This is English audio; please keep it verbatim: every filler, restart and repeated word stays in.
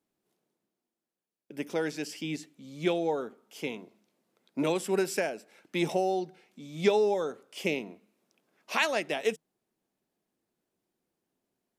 It declares this, he's your king. Notice what it says. Behold, your king. Highlight that. It's